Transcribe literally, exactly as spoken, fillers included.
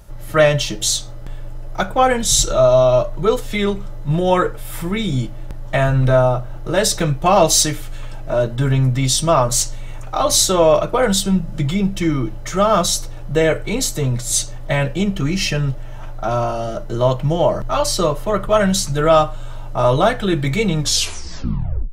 friendships. Aquarians uh, will feel more free and uh, less compulsive uh, during these months. Also, Aquarians will begin to trust their instincts and intuition uh, a lot more. Also, for Aquarians, there are uh, likely beginnings